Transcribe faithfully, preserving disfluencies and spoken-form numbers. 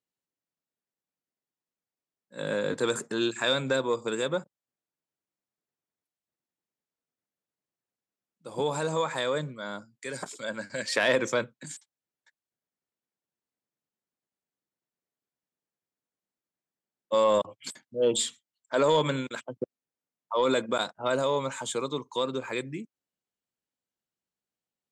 آه، طب الحيوان ده بقى في الغابة؟ ده هو، هل هو حيوان ما كده؟ انا مش عارف انا. اه ماشي. هل هو من حش... هقول لك بقى، هل هو من حشرات القارد والحاجات دي؟